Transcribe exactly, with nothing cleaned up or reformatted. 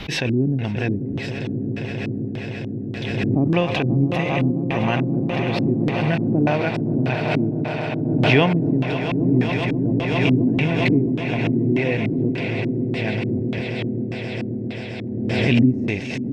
Te saludo en el nombre de Cristo. Pablo transmite en Romanos capítulo siete unas palabras que yo me siento muy identificado que la mayoría de nosotros cristianos. Él dice: